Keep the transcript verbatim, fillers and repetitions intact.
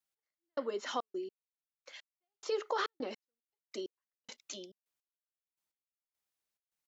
newydd holi. Beth yw'r gwahaniaeth rhwng ydy ac ydy?